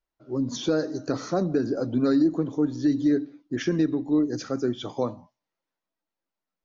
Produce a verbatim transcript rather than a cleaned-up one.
Унцәа иҭаххандаз, адунеи иқәынхоз зегьы ишынеибаку иазхаҵаҩцәахон.